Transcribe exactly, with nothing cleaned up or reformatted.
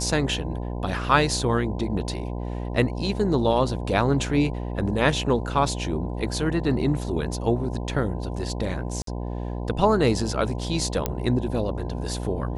not sanctioned by high-soaring dignity, and even the laws of gallantry and the national costume exerted an influence over the turns of this dance. The polonaises are the keystone in the development of this form.